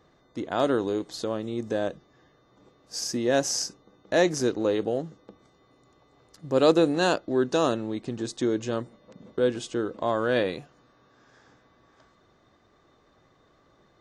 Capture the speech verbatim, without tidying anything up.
the outer loop, so I need that C S exit label. But other than that, we're done. We can just do a jump register R A.